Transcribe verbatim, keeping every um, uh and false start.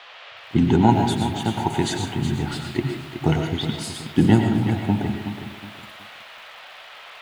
Il demande à son ancien professeur d'université, Paul Régis, de bien vouloir l'accompagner.